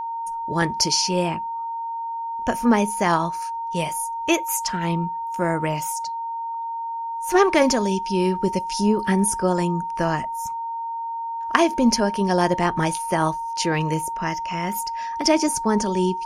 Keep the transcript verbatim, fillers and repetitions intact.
want to share. But for myself, yes, it's time for a rest. So I'm going to leave you with a few unschooling thoughts. I have been talking a lot about myself during this podcast, and I just want to leave